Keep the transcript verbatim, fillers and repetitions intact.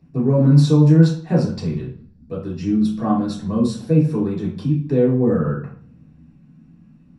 The Roman soldiers hesitated, but the Jews promised most faithfully to keep their word.